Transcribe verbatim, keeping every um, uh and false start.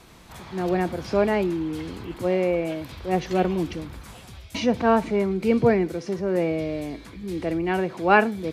es una buena persona y, y puede, puede ayudar mucho. Yo ya estaba hace un tiempo en el proceso de terminar de jugar, de